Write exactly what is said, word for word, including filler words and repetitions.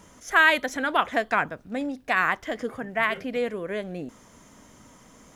ใช่แต่ฉันต้องบอกเธอก่อนแบบไม่มีการ์ดเธอคือคนแรกที่ได้รู้เรื่องนี้